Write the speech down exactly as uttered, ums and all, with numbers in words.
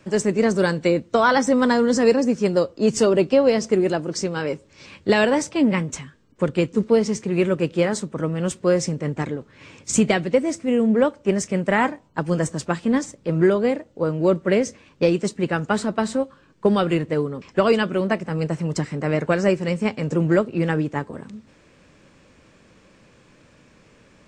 Entonces te tiras durante toda la semana de lunes a viernes diciendo ¿y sobre qué voy a escribir la próxima vez? La verdad es que engancha, porque tú puedes escribir lo que quieras o por lo menos puedes intentarlo. Si te apetece escribir un blog, tienes que entrar, apunta a estas páginas, en Blogger o en WordPress, y ahí te explican paso a paso cómo abrirte uno. Luego hay una pregunta que también te hace mucha gente. A ver, ¿cuál es la diferencia entre un blog y una bitácora?